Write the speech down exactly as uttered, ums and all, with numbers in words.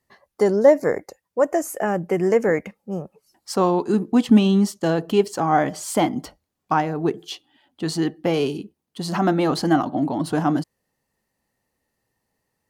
Delivered. What does uh, delivered mean? So, which means the gifts are sent by a witch. 就是被，就是他们没有圣诞老公公，所以他们